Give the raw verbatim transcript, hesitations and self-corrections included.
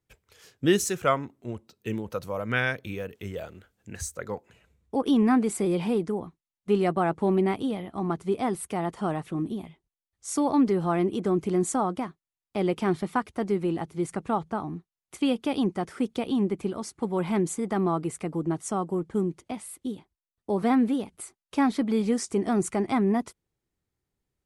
Vi ser fram emot, emot att vara med er igen nästa gång. Och innan vi säger hej då, vill jag bara påminna er om att vi älskar att höra från er. Så om du har en idé till en saga, eller kanske fakta du vill att vi ska prata om, tveka inte att skicka in det till oss på vår hemsida magiska godnattsagor punkt se. Och vem vet, kanske blir just din önskan ämnet